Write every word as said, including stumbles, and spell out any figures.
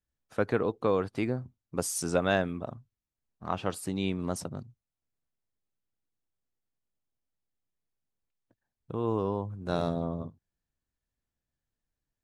فاكر اوكا وارتيجا، بس زمان بقى، عشر سنين مثلا. اوه ده.